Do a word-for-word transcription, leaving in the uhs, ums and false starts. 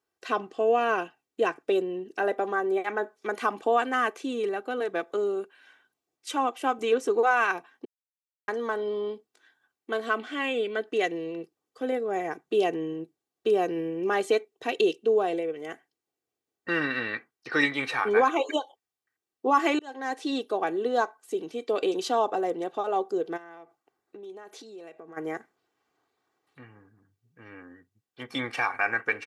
ทำเพราะว่าอยากเป็นอะไรประมาณเนี้ยมันมันทำเพราะว่าหน้าที่แล้วก็เลยแบบเออชอบชอบดีรู้สึกว่านั้นมันมันทำให้มันเปลี่ยนเขาเรียกว่าไรอะเปลี่ยนเปลี่ยน mindset พระเอกด้วยอะไรแบบเนี้ยอืมๆคือจริงๆฉากหรือนั้นว่าให้เลือกว่าให้เลือกหน้าที่ก่อนเลือกสิ่งที่ตัวเองชอบอะไรแบบเนี้ยเพราะเราเกิดมามีหน้าที่อะไรประมาณเนี้ยอืมอืมจริงๆฉากนั้นมันเป็น